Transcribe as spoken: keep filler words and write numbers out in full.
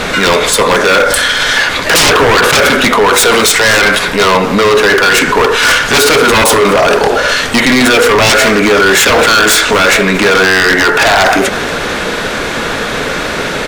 you know, something like that. Pellet cord, five fifty cord, seven strand, you know, military parachute cord. This stuff is also invaluable. You can use that for lashing together shelters, lashing together your pack. If